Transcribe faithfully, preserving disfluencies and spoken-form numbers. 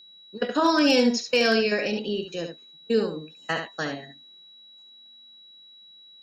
Napoleon's failure in Egypt doomed that plan.